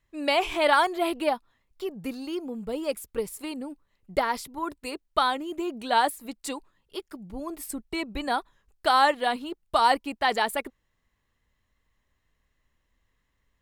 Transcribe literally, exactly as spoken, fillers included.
ਮੈਂ ਹੈਰਾਨ ਰਹਿ ਗਿਆ ਕੀ ਦਿੱਲੀ ਮੁੰਬਈ ਐਕਸਪ੍ਰੈਸਵੇ ਨੂੰ ਡੈਸ਼ਬੋਰਡ 'ਤੇ ਪਾਣੀ ਦੇ ਗਲਾਸ ਵਿੱਚੋਂ ਇੱਕ ਬੂੰਦ ਸੁੱਟੇ ਬਿਨਾਂ ਕਾਰ ਰਾਹੀਂ ਪਾਰ ਕੀਤਾ ਜਾ ਸਕਦਾ ਹੈ।